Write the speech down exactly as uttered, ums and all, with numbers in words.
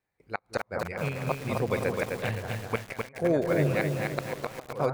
หลับจับแบบเนี้ยมีโทรเบิร์ตจะเหมือนคู่อะไรเงี้ย